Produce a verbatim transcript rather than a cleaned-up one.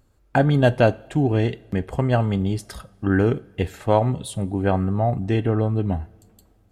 Aminata Touré est Première ministre le et forme son gouvernement dès le lendemain.